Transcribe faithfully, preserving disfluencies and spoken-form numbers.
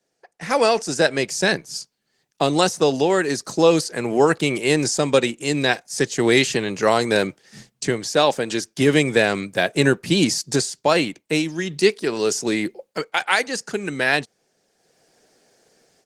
How else does that make sense? Unless the Lord is close and working in somebody in that situation and drawing them to himself and just giving them that inner peace despite a ridiculously, I, I just couldn't imagine